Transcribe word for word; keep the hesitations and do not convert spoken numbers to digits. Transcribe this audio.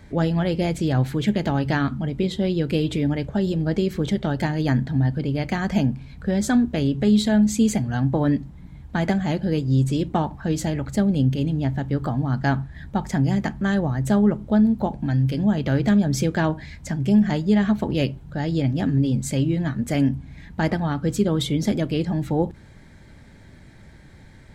為我哋嘅自由付出嘅代價，我哋必須要記住我哋虧欠嗰啲付出代價嘅人同埋佢哋嘅家庭。佢嘅心被悲傷撕成兩半。拜登喺佢嘅兒子博去世六週年紀念日發表講話㗎。博曾經喺特拉華州陸軍國民警衛隊擔任少校，曾經喺伊拉克服役。佢喺二零一五年死於癌症。拜登話佢知道損失有幾痛苦。